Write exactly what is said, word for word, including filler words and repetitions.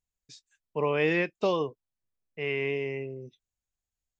Probé de todo. Eh,